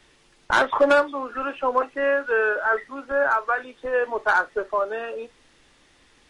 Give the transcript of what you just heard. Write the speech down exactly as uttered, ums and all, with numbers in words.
عرض کنم به حضور شما که از روز اولی که متاسفانه این